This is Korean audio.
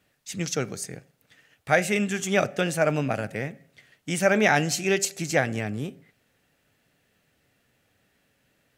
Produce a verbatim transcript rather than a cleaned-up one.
십육 절 보세요. 바리새인들 중에 어떤 사람은 말하되 이 사람이 안식일을 지키지 아니하니